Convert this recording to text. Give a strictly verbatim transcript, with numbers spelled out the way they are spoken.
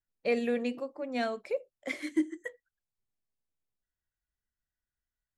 ¿El único cuñado qué?